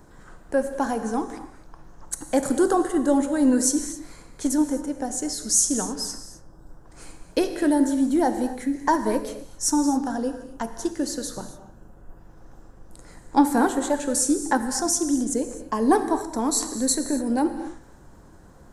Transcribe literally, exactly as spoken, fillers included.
peuvent par exemple être d'autant plus dangereux et nocifs qu'ils ont été passés sous silence et que l'individu a vécu avec, sans en parler à qui que ce soit. Enfin, je cherche aussi à vous sensibiliser à l'importance de ce que l'on nomme